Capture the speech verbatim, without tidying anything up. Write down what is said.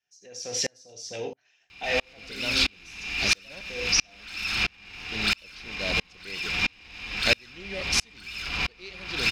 essa sensação I want to nationalist as a matter of fact in Trinidad and Tobago. And in New York City, the eight hundred